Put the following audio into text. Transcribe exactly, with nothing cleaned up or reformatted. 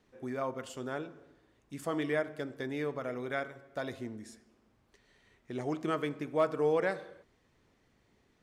cuidado personal y familiar que han tenido para lograr tales índices. En las últimas veinticuatro horas